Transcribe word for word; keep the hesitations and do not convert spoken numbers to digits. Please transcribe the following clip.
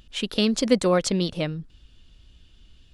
She came to the door to meet him.